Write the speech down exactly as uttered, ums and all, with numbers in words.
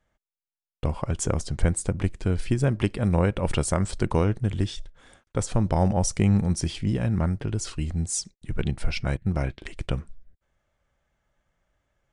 Doch als er aus dem Fenster blickte, fiel sein Blick erneut auf das sanfte goldene Licht, das vom Baum ausging und sich wie ein Mantel des Friedens über den verschneiten Wald legte.